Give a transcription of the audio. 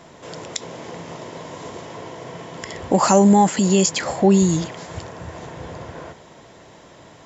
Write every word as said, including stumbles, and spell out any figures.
у холмов есть хуи